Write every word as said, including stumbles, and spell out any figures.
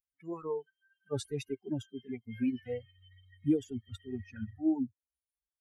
tuturor rostește cunoscutele cuvinte: eu sunt păstorul cel bun,